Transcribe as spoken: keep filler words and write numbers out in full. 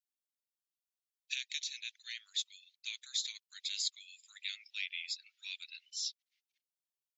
Peck attended grammar school Doctor Stockbridge's School for Young Ladies in Providence.